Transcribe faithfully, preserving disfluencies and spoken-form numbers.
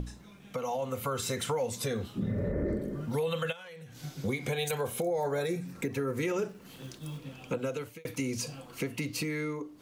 but all in the first six rolls too. Roll number nine, wheat penny number four already. Get to reveal it. Another fifties, fifty-two.